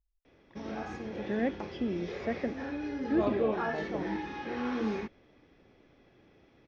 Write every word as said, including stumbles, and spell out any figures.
Direct T second studio album.